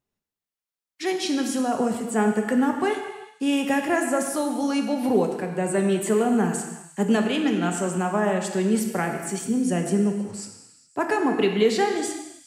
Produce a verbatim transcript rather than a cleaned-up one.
Женщина взяла у официанта канапе и как раз засовывала его в рот, когда заметила нас, одновременно осознавая, что не справится с ним за один укус. Пока мы приближались,